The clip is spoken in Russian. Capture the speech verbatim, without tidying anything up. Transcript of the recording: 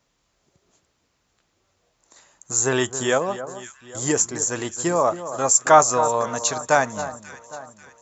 залетела если залетела рассказывала начертание